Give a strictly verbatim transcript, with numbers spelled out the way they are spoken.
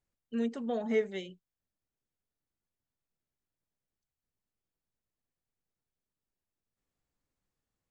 Muito bom rever.